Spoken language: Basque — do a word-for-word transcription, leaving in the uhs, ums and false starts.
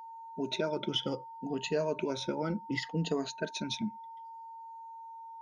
Gutxiagotua zegoen hizkuntza baztertzen zen.